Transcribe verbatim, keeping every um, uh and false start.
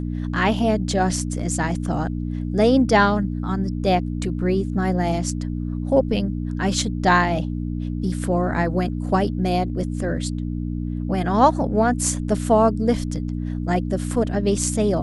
I had, just as I thought, lain down on the deck to breathe my last, hoping I should die before I went quite mad with thirst, when all at once the fog lifted like the foot of a sail,